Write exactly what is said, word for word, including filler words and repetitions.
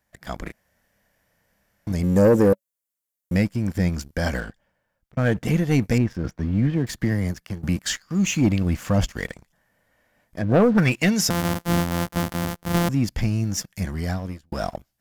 company. They know they're making things better, but on a day-to-day basis, the user experience can be excruciatingly frustrating. And those on the inside know these pains and realities well.